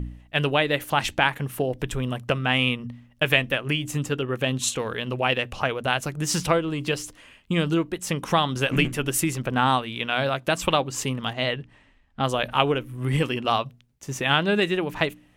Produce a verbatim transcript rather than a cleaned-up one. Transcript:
and the way they flash back and forth between like the main event that leads into the revenge story and the way they play with that. It's like, this is totally just, you know, little bits and crumbs that lead to the season finale, you know? Like, that's what I was seeing in my head. I was like, I would have really loved to see. I know they did it with Hate